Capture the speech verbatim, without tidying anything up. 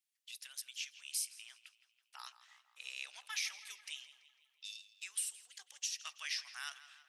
de transmitir conhecimento, tá? É uma paixão que eu tenho. E eu sou muito apaixonado